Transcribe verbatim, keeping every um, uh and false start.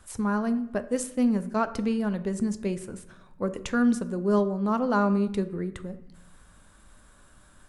smiling, but this thing has got to be on a business basis, or the terms of the will will not allow me to agree to it.